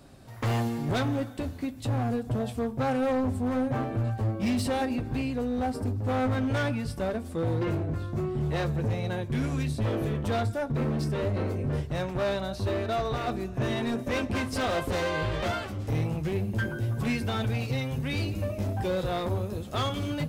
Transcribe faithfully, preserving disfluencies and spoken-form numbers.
When we took each other twice for better or for worse, you said you'd be the last to go, but now you started first. Everything I do is seems to just a big mistake. And when I said I love you, then you think it's all fake. Angry, please don't be angry, cause I was only